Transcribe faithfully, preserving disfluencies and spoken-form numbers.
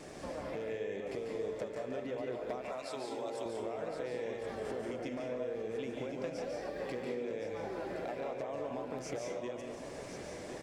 eh, que tratando de llevar el pan a su, a su hogar, eh, fue víctima de delincuentes que, que arrebataron lo más preciado del día.